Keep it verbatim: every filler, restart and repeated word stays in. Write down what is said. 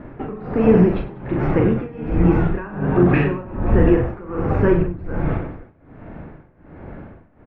русскоязычных представителей из стран бывшего Советского Союза.